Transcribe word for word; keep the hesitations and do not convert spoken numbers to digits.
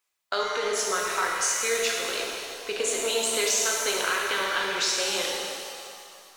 opens my heart spiritually, because it means there's something I don't understand.